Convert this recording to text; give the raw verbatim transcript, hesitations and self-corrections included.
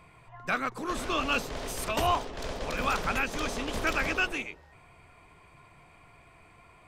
だが殺すのはなし。そう、俺は話をしに来ただけだぜ。